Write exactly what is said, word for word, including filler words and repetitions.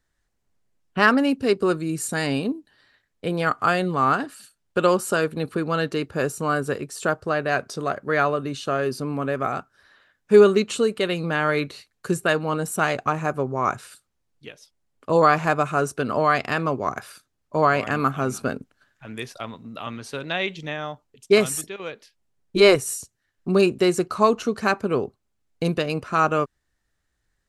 How many people have you seen in your own life, but also even if we want to depersonalize it, extrapolate out to like reality shows and whatever, who are literally getting married because they want to say, I have a wife. Yes. Or I have a husband, or I am a wife, or, or I am a husband. And this, I'm, I'm a certain age now. It's yes. time to do it. Yes. We, there's a cultural capital in being part of